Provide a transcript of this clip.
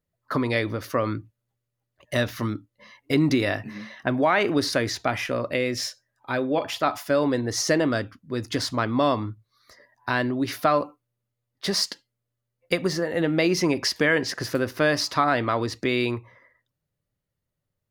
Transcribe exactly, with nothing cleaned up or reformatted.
coming over from uh, from India. Mm-hmm. And why it was so special is I watched that film in the cinema with just my mum, and we felt just, it was an amazing experience because for the first time I was being